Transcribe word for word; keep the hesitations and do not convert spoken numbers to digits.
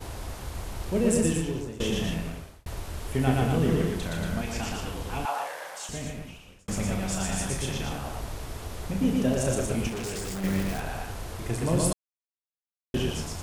What is visualization anyway? If you're not familiar with the term, it might sound a little out there, strange, something like a science fiction novel. Maybe it does have a futuristic ring to that, because most